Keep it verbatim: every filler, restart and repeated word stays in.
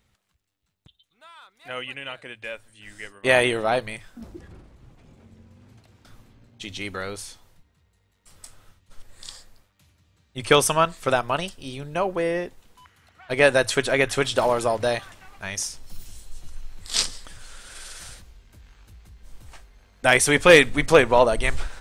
No, you do not get a death if you get revived. Yeah, you revive me. G G, bros. You kill someone for that money? You know it. I get that Twitch. I get Twitch dollars all day. Nice. Nice. So we played. We played well that game.